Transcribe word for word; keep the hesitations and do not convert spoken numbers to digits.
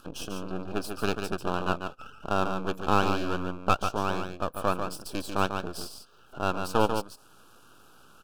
mentioned in his predicted lineup, um, with Ayew and Batshuayi up front as the two strikers. Um, so